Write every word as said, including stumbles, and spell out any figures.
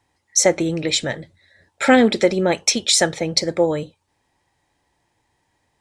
said the Englishman, proud that he might teach something to the boy.